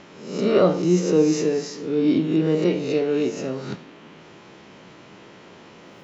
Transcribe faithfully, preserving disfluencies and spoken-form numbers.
Many of these services will be implemented in January itself.